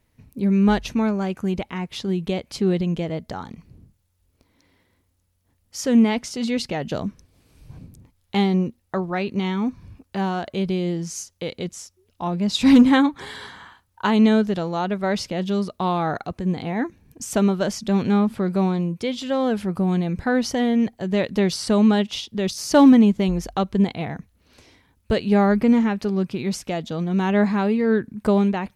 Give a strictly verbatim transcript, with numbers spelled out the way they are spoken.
You're much more likely to actually get to it and get it done. So next is your schedule. And uh, right now, uh, it is, it, it's August right now. I know that a lot of our schedules are up in the air. Some of us don't know if we're going digital, if we're going in person. There, there's so much, there's so many things up in the air. But you're going to have to look at your schedule. No matter how you're going back